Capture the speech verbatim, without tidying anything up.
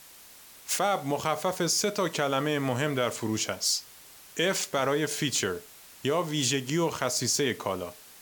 فب مخفف سه تا کلمه مهم در فروش است. F برای فیچر یا ویژگی و خصیصه کالا.